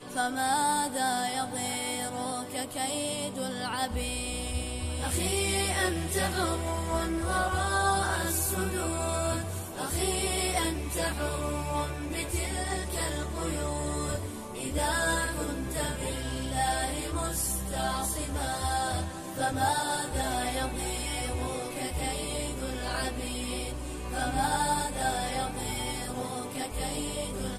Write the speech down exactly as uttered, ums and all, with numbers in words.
فماذا يضيرك كيد العبيد. أخي أنت حر وراء السدود، أخي أنت حر بتلك القيود. إذا كنت بالله مستعصما فماذا يضيرك كيد العبيد، فماذا يضيرك كيد